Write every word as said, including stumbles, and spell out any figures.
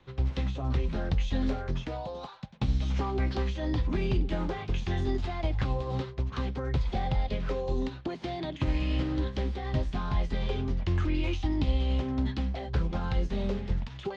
Strong reflection, virtual. Strong reflection, redirection, synthetical. Hypothetical, within a dream. Synthesizing, creationing, echo rising.